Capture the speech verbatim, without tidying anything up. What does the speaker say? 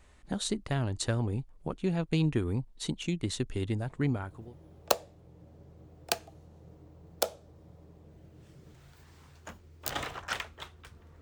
Now sit down and tell me what you have been doing since you disappeared in that remarkable...